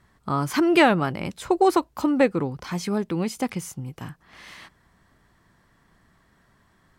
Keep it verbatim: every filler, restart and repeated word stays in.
어, 삼 개월 만에 초고속 컴백으로 다시 활동을 시작했습니다.